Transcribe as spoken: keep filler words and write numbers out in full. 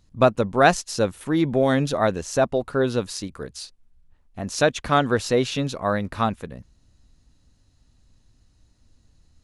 But the breasts of freeborns are the sepulchres of secrets, and such conversations are in confidence.